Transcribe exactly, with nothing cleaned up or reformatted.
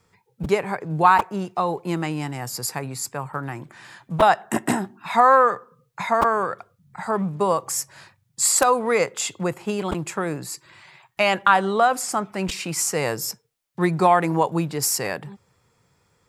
Get her, Y E O M A N S is how you spell her name. But her, her, her books, so rich with healing truths. And I love something she says regarding what we just said.